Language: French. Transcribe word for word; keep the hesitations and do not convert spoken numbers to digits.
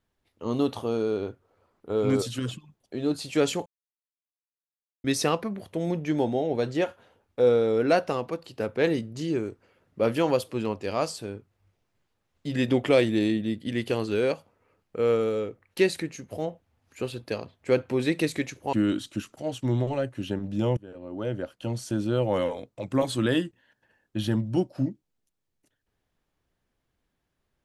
Un autre, heu Une autre heu, situation? une autre situation mais c'est un peu pour ton mood du moment, on va dire, heu, là, tu as un pote qui t'appelle et il te dit, heu: «Bah, viens, on va se poser en terrasse», heu, il est donc là, il est il est il est quinze heures, heu, qu'est-ce que tu prends sur cette terrasse? Tu vas te poser, qu'est-ce que tu prends? Que ce que je prends en ce moment-là, que j'aime bien vers, ouais, vers quinze-seize heures, heu, en en plein soleil, j'aime beaucoup